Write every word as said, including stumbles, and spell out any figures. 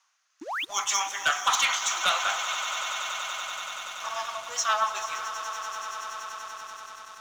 Ujung fitnah pasti dijungkalkan. Ngomong-ngomong gue salah begitu.